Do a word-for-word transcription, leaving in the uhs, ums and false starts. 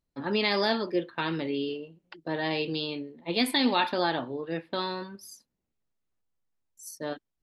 I mean, I love a good comedy, but I mean, I guess I watch a lot of older films. So.